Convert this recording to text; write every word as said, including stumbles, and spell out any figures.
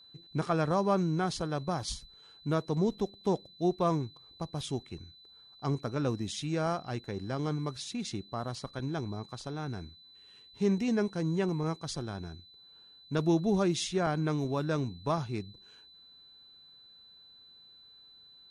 nakalarawan na sa labas na tumutuktok upang papasukin. Ang taga-Laodicea ay kailangan magsisi para sa kanilang mga kasalanan. Hindi ng kanyang mga kasalanan. Nabubuhay siya ng walang bahid